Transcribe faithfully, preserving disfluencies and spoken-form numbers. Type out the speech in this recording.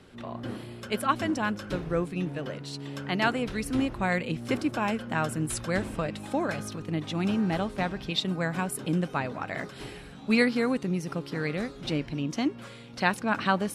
It's often dubbed the roving village, and now they have recently acquired a fifty-five thousand square foot forest with an adjoining metal fabrication warehouse in the Bywater. We are here with the musical curator, Jay Pennington, to ask about how this